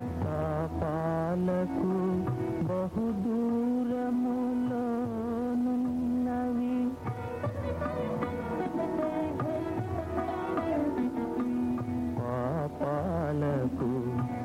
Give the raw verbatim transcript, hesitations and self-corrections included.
పాపాలకు బహుదూరములో నున్నవి పాపాలకు